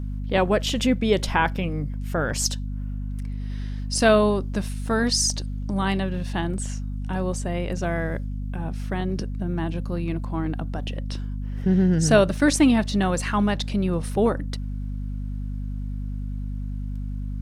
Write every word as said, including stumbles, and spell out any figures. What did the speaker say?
Yeah, what should you be attacking first? So the first line of defense, I will say, is our uh, friend, the magical unicorn, a budget. So the first thing you have to know is how much can you afford?